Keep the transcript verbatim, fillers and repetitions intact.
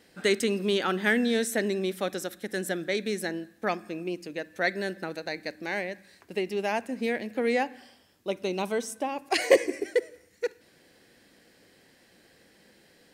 Dating me on her news, sending me photos of kittens and babies and prompting me to get pregnant now that I get married. Do they do that here in Korea? Like they never stop?